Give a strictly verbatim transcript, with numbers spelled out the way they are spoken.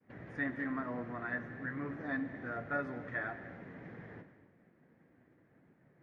Same thing on my old one. I had removed the bezel cap.